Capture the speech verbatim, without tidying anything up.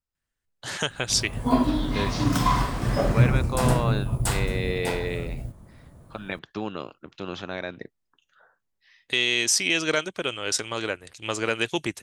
Sí. Entonces, voy a irme con, eh, con Neptuno. Neptuno suena grande. Eh, sí, es grande, pero no es el más grande. El más grande es Júpiter.